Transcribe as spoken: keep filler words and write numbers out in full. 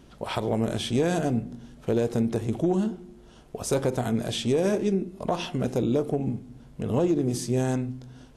وحرم أشياء فلا تنتهكوها، وسكت عن أشياء رحمة لكم من غير نسيان